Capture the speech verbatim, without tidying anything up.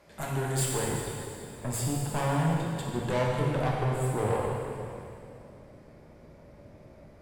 under his weight as he climbed to the darkened upper floor.